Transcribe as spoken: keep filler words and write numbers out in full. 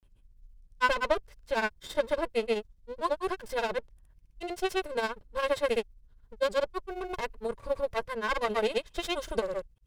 아버지자 সহ্যকে মুখ যাব কিঞ্চিত না ভাষাতে যতক্ষণ এক মূর্খ কথা না বলে সে সুন্দর